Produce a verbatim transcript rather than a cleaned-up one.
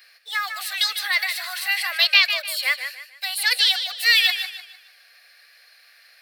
要不是溜出来的时候身上没带够钱，本小姐也不至于。